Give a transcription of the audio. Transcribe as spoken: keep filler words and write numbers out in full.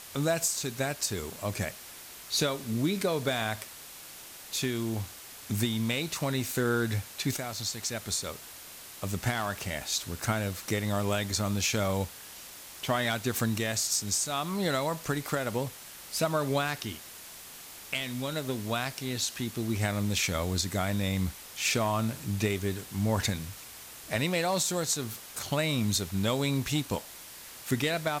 That's to, that too. Okay. So we go back to the May twenty-third, two thousand six episode of the Paracast. We're kind of getting our legs on the show, trying out different guests, and some, you know, are pretty credible. Some are wacky. And one of the wackiest people we had on the show was a guy named Sean David Morton. And he made all sorts of claims of knowing people. Forget about